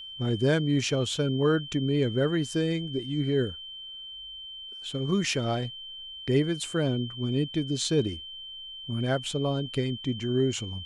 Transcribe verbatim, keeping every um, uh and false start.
By them you shall send word to me of everything that you hear. So Hushai, David's friend, went into the city when Absalom came to Jerusalem.